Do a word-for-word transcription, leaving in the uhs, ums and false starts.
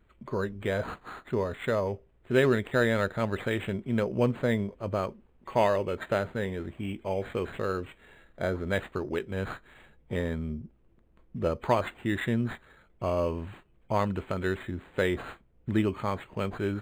great guest to our show. Today we're going to carry on our conversation. You know, one thing about Carl that's fascinating is he also serves as an expert witness in the prosecutions of armed offenders who face legal consequences